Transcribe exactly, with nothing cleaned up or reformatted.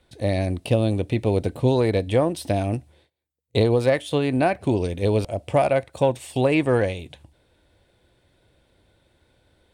and killing the people with the Kool-Aid at Jonestown, it was actually not Kool-Aid. It was a product called Flavor Aid.